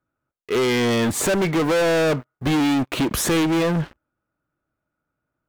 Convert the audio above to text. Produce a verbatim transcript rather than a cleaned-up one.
and Sammy Guevara beating Kip Sabian.